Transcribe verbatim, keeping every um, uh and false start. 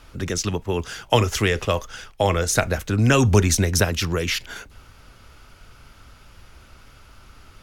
against Liverpool on a three o'clock on a Saturday afternoon. Nobody's an exaggeration.